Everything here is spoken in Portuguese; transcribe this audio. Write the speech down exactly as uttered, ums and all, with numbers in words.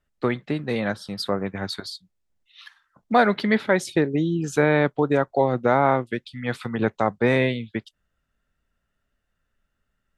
Tô entendendo, assim, sua linha de raciocínio. Mano, o que me faz feliz é poder acordar, ver que minha família tá bem, ver que